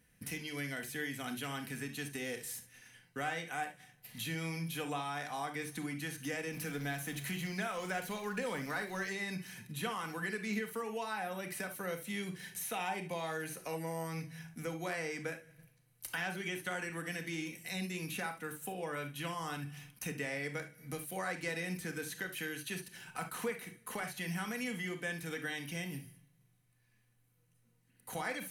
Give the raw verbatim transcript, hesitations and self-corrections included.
continuing our series on John because it just is, right? I, June, July, August, do we just get into the message? Because you know that's what we're doing, right? We're in John. We're going to be here for a while, except for a few sidebars along the way. But as we get started, we're going to be ending chapter four of John today. But before I get into the scriptures, just a quick question. How many of you have been to the Grand Canyon? Quite a